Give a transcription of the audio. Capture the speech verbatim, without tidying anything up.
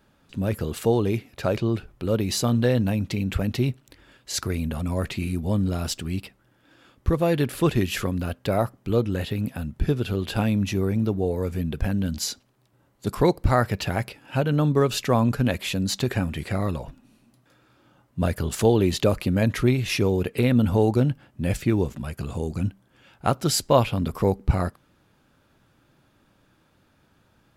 Michael Foley, titled Bloody Sunday nineteen twenty, screened on R T E one last week, provided footage from that dark, bloodletting and pivotal time during the War of Independence. The Croke Park attack had a number of strong connections to County Carlow. Michael Foley's documentary showed Eamon Hogan, nephew of Michael Hogan, at the spot on the Croke Park